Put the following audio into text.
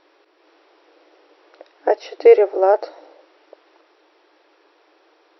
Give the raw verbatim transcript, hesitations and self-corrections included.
а четыре влад